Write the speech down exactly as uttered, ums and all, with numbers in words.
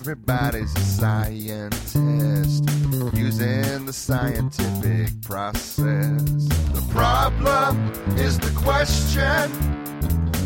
Everybody's a scientist using the scientific process. The problem is the question.